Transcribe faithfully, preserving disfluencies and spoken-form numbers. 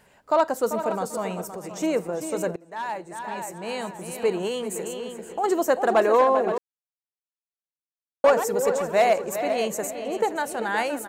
Coloca suas informações positivas, suas habilidades, conhecimentos, experiências, onde você trabalhou, ou se você tiver experiências internacionais